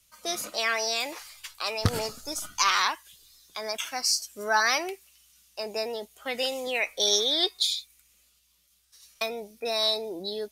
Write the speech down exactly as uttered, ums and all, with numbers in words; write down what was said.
this alien, and I made this app, and I pressed run, and then you put in your age, and then you